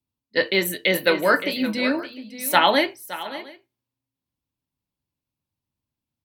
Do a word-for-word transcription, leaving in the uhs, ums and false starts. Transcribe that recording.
Is is the is, work, is that, you that work that you do solid? Solid?